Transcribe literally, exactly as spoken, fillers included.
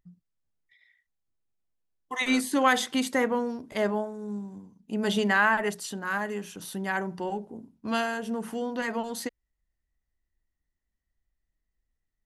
Por isso, eu acho que isto é bom, é bom imaginar estes cenários, sonhar um pouco, mas no fundo é bom ser